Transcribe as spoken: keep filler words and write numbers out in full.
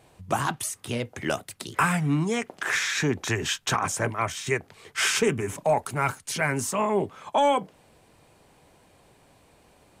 babskie plotki. A nie krzyczysz czasem, aż się szyby w oknach trzęsą? O...